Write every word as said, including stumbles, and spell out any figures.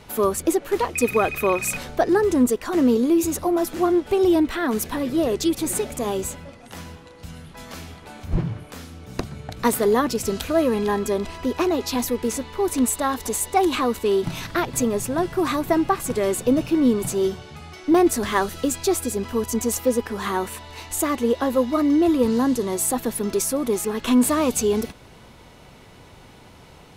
Force is a productive workforce, but London's economy loses almost one billion pounds per year due to sick days. As the largest employer in London, the N H S will be supporting staff to stay healthy, acting as local health ambassadors in the community. Mental health is just as important as physical health. Sadly, over one million Londoners suffer from disorders like anxiety and